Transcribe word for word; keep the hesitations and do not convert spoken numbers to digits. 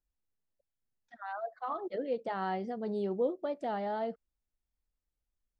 Trời ơi khó dữ vậy trời, sao mà nhiều bước quá trời ơi.